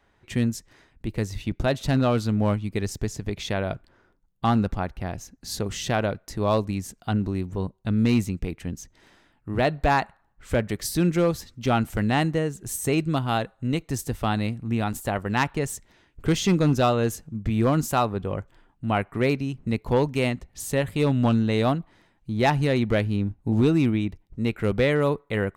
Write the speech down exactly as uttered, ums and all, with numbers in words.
patrons, because if you pledge ten dollars or more, you get a specific shout out on the podcast. So shout out to all these unbelievable, amazing patrons. Red Bat, Frederick Sundros, John Fernandez, Said Mahad, Nick DeStefane, Leon Stavronakis, Christian Gonzalez, Bjorn Salvador, Mark Grady, Nicole Gant, Sergio Monleon, Yahya Ibrahim, Willie Reed, Nick Ribeiro, Eric